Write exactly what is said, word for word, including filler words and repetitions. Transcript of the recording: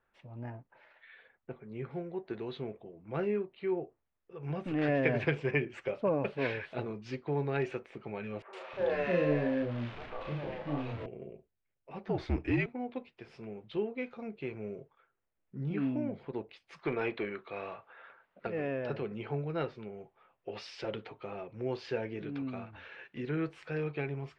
ですよね。なんか日本語ってどうしてもこう、前置きをまず書きたくなるじゃないですか。そうそうそう。あの、時効の挨拶とかもあります。えー、なんか、あの、あと、その英語の時って、その上下関係も日本ほどきつくないというか、なんか例えば日本語ならその、おっしゃるとか、申し上げるとか、いろいろ使い分けあります